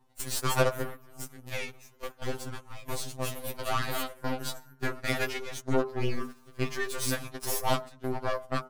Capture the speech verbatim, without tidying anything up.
She's not ever engaged, but ultimately this is what the Lions promised. They're managing his work leader. The Patriots are sending it to want to do about